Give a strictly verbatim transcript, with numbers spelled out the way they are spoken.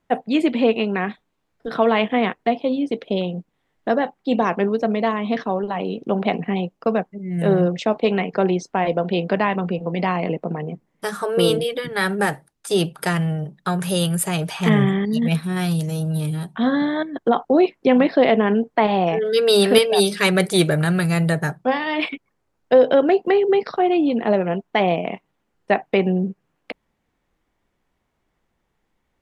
แบบยี่สิบเพลงเองนะคือเขาไลฟ์ให้อ่ะได้แค่ยี่สิบเพลงแล้วแบบกี่บาทไม่รู้จำไม่ได้ให้เขาไลฟ์ลงแผ่นให้ก็แบบอืเออมชอบเพลงไหนก็ลิสต์ไปบางเพลงก็ได้บางเพลงก็ไม่ได้อะไรประมาณเนี้ยแต่เขาเออมีนี่ด้วยนะแบบจีบกันเอาเพลงใส่แผ่อ่นนี้ไปาให้อะไรเงี้ยอ่าเราอุ้ยยังไม่เคยอันนั้นแต่ไม่มีไม่มีเคยแบบใครมาจีบแบบนั้นเหมือนกันแต่แบบไม่เออเออไม่ไม่ไม่ค่อยได้ยินอะไรแบบนั้นแต่จะเป็น